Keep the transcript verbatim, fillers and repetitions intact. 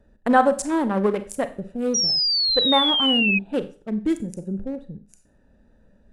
Another time I will accept the favour, but now I am in haste on business of importance.